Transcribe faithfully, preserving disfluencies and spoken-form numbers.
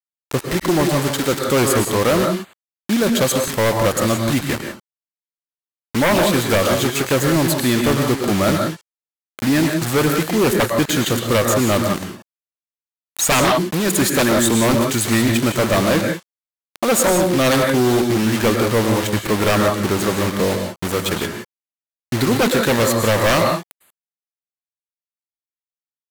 to w pliku można wyczytać, kto jest autorem, ile czasu trwała praca nad plikiem. Może się zdarzyć, że przekazując klientowi dokument, klient zweryfikuje faktyczny czas pracy nad nim. Sam nie jesteś w stanie usunąć czy zmienić metadanych, ale są na rynku legal-techowe właśnie programy, które zrobią to za Ciebie. Druga ciekawa sprawa